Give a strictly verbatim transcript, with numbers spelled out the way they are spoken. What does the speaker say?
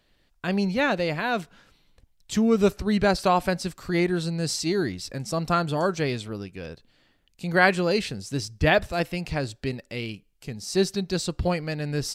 I mean, yeah, they have two of the three best offensive creators in this series, and sometimes R J is really good. Congratulations. This depth, I think, has been a consistent disappointment in this